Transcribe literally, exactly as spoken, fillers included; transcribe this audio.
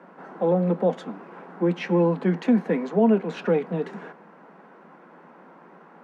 along the bottom, which will do two things. One, it'll straighten it,